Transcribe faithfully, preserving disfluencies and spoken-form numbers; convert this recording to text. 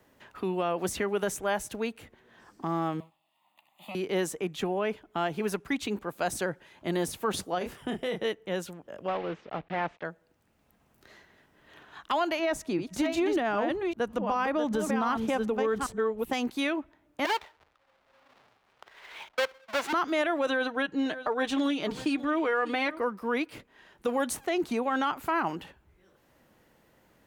who uh, was here with us last week. Um, he is a joy. Uh, he was a preaching professor in his first life, as well as a pastor. I wanted to ask you, did you know that the Bible does not have the words "thank you" in it? It does not matter whether it's written originally in Hebrew, Aramaic, or Greek. The words "thank you" are not found.